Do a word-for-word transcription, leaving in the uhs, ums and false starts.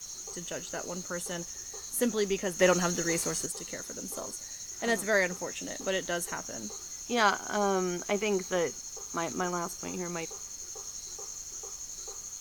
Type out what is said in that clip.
to judge that one person simply because they don't have the resources to care for themselves. And it's very unfortunate, but it does happen. Yeah, um, I think that my, my last point here might